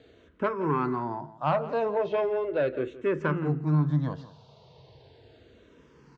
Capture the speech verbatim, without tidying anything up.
多分あの安全保障問題として鎖国の事業をした。